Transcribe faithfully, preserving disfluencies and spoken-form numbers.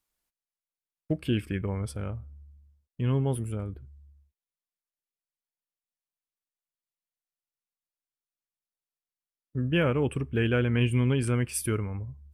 Çok keyifliydi o mesela. İnanılmaz güzeldi. Bir ara oturup Leyla ile Mecnun'u izlemek istiyorum ama.